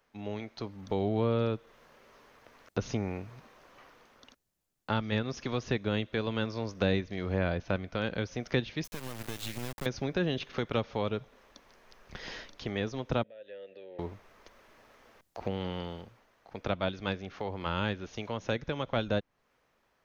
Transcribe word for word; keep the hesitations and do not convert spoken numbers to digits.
muito boa, assim, a menos que você ganhe pelo menos uns dez mil reais, sabe? Então eu, eu sinto que é difícil ter uma vida digna. Eu conheço muita gente que foi pra fora, que mesmo trabalhando com, com trabalhos mais informais, assim, consegue ter uma qualidade